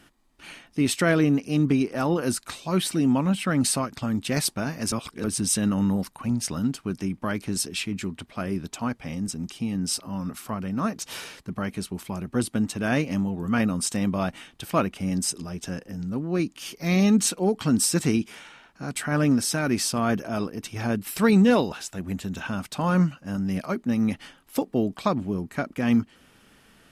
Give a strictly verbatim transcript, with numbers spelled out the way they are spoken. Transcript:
The Australian N B L is closely monitoring Cyclone Jasper as it closes in on North Queensland, with the Breakers scheduled to play the Taipans in Cairns on Friday night. The Breakers will fly to Brisbane today and will remain on standby to fly to Cairns later in the week. And Auckland City are trailing the Saudi side Al Ittihad three nil as they went into half-time in their opening Football Club World Cup game